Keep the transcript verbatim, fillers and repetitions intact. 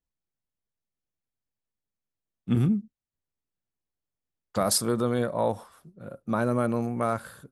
Mhm. Das würde mir auch äh, meiner Meinung nach